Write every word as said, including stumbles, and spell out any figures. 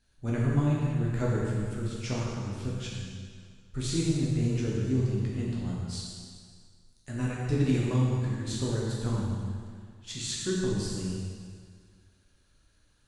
When her mind had recovered from the first shock of affliction, perceiving the danger of yielding to indolence, and that activity alone could restore its tone, she scrupulously